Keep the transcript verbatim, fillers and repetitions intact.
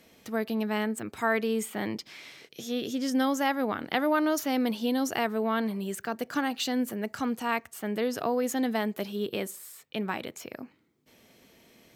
networking events and parties, and he, he just knows everyone. Everyone knows him, and he knows everyone, and he's got the connections and the contacts, and there's always an event that he is invited to.